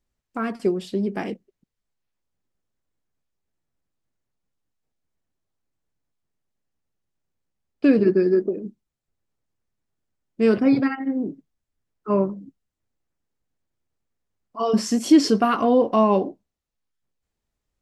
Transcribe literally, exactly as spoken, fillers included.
八九十一百。对对对对对，没有，他一般哦哦十七十八欧哦，